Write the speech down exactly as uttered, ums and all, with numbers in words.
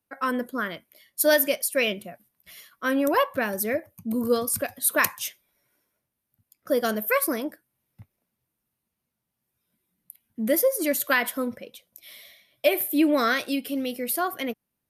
on the planet. So let's get straight into it. On your web browser, Google Scratch. Click on the first link. This is your Scratch homepage. If you want, you can make yourself an account